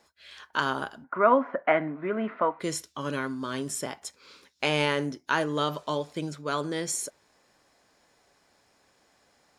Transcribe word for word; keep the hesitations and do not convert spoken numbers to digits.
uh, growth and really focused on our mindset. And I love all things wellness.